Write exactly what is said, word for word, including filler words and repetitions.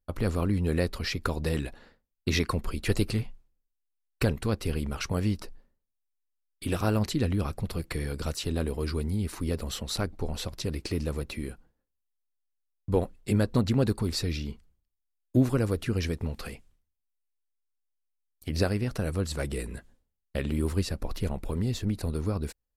après avoir lu une lettre chez Cordel, et j'ai compris. Tu as tes clés ? Calme-toi, Terry, marche moins vite. Il ralentit l'allure à contre-cœur. Graciela le rejoignit et fouilla dans son sac pour en sortir les clés de la voiture. Bon, et maintenant dis-moi de quoi il s'agit. Ouvre la voiture et je vais te montrer. Ils arrivèrent à la Volkswagen. Elle lui ouvrit sa portière en premier et se mit en devoir de